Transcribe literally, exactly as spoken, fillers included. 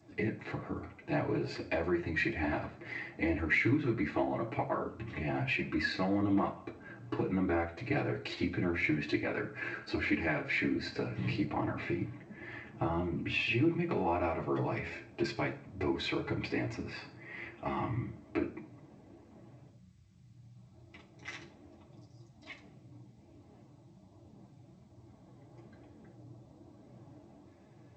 it for her. That was everything she'd have. And her shoes would be falling apart. Yeah, she'd be sewing them up, putting them back together, keeping her shoes together, so she'd have shoes to keep on her feet. Um, she would make a lot out of her life, despite those circumstances. Um, but